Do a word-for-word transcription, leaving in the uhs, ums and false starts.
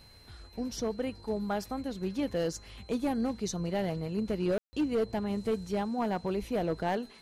un sobre con bastantes billetes. Ella no quiso mirar en el interior y directamente llamó a la policía local,